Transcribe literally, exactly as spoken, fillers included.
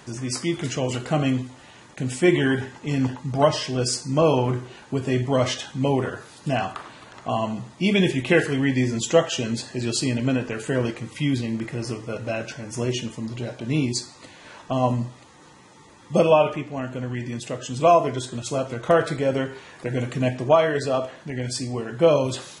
These speed controls are coming configured in brushless mode with a brushed motor. Now, um, even if you carefully read these instructions, as you'll see in a minute, they're fairly confusing because of the bad translation from the Japanese. Um, but a lot of people aren't going to read the instructions at all. They're just going to slap their car together. They're going to connect the wires up. They're going to see where it goes.